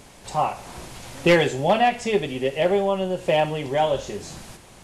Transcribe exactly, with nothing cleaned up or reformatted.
taught. There is one activity that everyone in the family relishes.